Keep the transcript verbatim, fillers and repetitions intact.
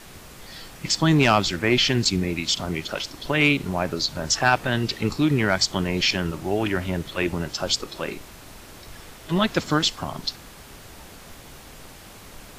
Explain the observations you made each time you touched the plate and why those events happened. Include in your explanation the role your hand played when it touched the plate. Unlike the first prompt,